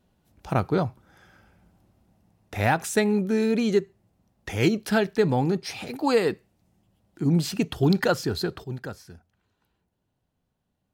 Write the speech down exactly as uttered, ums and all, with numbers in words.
팔았고요. 대학생들이 이제 데이트할 때 먹는 최고의 음식이 돈가스였어요. 돈가스.